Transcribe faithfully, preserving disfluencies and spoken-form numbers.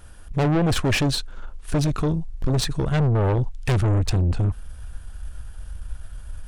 My warmest wishes, physical, political and moral, ever returned her.